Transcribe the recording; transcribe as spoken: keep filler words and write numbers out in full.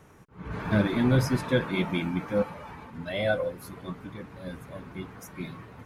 Her younger sister Abby Mitter-Meyer also competed as on big scale.